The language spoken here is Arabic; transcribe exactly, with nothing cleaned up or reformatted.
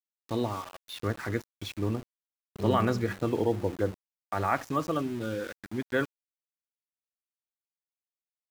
طلع شويه حاجات في برشلونه، طلع ناس بيحتلوا اوروبا بجد، على عكس مثلا اكاديميه ريال